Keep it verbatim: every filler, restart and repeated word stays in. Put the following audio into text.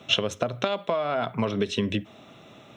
вашего стартапа, может быть, эм ви пи